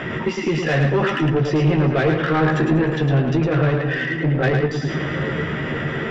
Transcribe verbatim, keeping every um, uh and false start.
Es ist ein oft übersehener Beitrag zur internationalen Sicherheit im weitesten